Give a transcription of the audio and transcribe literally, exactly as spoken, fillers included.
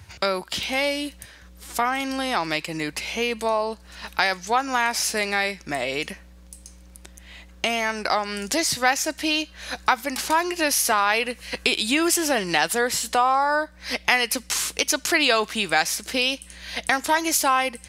Okay, finally I'll make a new table. I have one last thing I made. And um, this recipe, I've been trying to decide. It uses a nether star, and it's a it's a pretty O P recipe. And I'm trying to decide